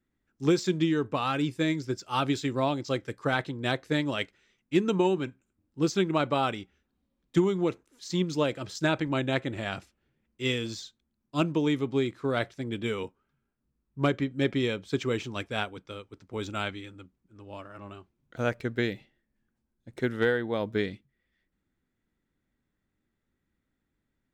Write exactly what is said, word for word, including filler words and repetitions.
listen to your body things that's obviously wrong. It's like the cracking neck thing. Like in the moment, listening to my body, doing what seems like I'm snapping my neck in half is unbelievably correct thing to do. Might be maybe a situation like that with the with the poison ivy in the in the water. I don't know. That could be. It could very well be.